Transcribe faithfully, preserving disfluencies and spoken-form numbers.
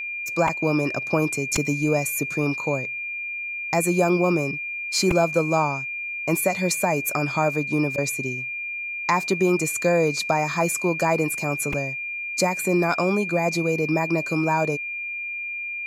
Black woman appointed to the U S Supreme Court. As a young woman, she loved the law and set her sights on Harvard University. After being discouraged by a high school guidance counselor, Jackson not only graduated magna cum laude